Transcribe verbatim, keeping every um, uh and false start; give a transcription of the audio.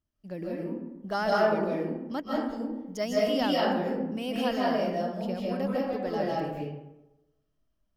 ಗಳು, ಗಾರೋಗಳು ಮತ್ತು ಜೈಂತಿಯಾಗಳು ಮೇಘಾಲಯದ ಮುಖ್ಯ ಬುಡಕಟ್ಟುಗಳಾಗಿವೆ.